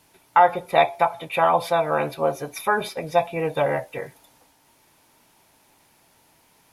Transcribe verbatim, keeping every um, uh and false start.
Architect Doctor Charles Severance was its first executive director.